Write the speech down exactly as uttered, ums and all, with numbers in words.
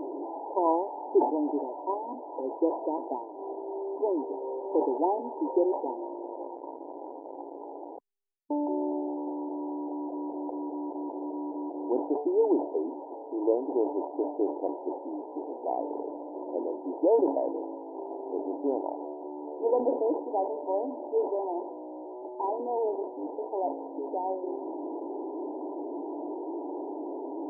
Paul is going to have on or just got by. Granger, for the ones who get it done. When Sophia was eight, she learned that her sister kept Sophia's with a diary, and when she wrote about it, it was a journal. November first, two thousand four, dear journal. I know where the future collects two diaries.